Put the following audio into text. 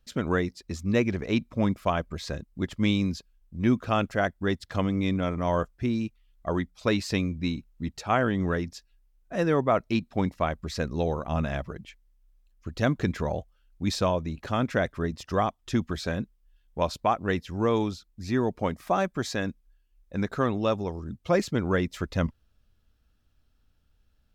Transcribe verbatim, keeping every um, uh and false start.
replacement rates is negative eight point five percent, which means new contract rates coming in on an R F P are replacing the retiring rates, and they're about eight point five percent lower on average. For temp control, we saw the contract rates drop two percent, while spot rates rose zero point five percent, and the current level of replacement rates for temp